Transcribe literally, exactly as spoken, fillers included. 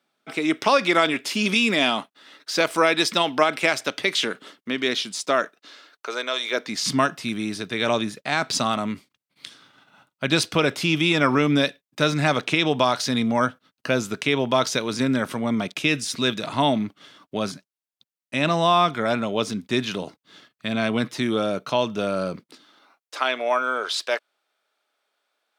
Okay, you probably get on your T V now, except for I just don't broadcast a picture. Maybe I should start, because I know you got these smart T Vs that they got all these apps on them. I just put a T V in a room that doesn't have a cable box anymore, because the cable box that was in there from when my kids lived at home was analog, or I don't know, wasn't digital. And I went to, uh, called the Time Warner or Spectrum.